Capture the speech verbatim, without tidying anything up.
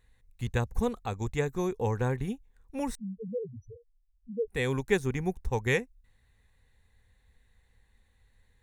কিতাপখন আগতীয়াকৈ অৰ্ডাৰ দি মোৰ চিন্তা হৈছে যে তেওঁলোকে যদি মোক ঠগে।